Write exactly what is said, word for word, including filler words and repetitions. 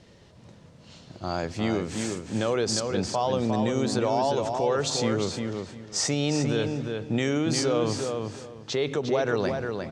Uh, if you have, you have noticed, noticed been following, following the news, the news at all, of course, you have, you have seen, seen the, the news of, of Jacob, Jacob Wetterling. Wetterling.